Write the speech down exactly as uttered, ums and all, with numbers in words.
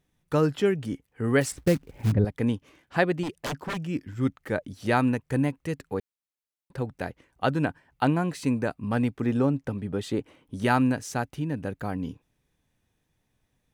ꯀꯜꯆꯔꯒꯤ ꯔꯦꯁꯄꯦꯛ ꯍꯦꯟꯒꯠꯂꯛꯀꯅꯤ ꯍꯥꯏꯕꯗꯤ ꯑꯩꯈꯣꯏꯒꯤ ꯔꯨꯠꯀ ꯌꯥꯝꯅ ꯀꯟꯅꯦꯛꯇꯦꯗ ꯑꯣꯏ ꯃꯊꯧ ꯇꯥꯏ ꯑꯗꯨꯅ ꯑꯉꯥꯡꯁꯤꯡꯗ ꯃꯅꯤꯄꯨꯔꯤ ꯂꯣꯟ ꯇꯝꯕꯤꯕꯁꯦ ꯌꯥꯝꯅ ꯁꯥꯊꯤꯅ ꯗꯔꯀꯥꯔꯅꯤ꯫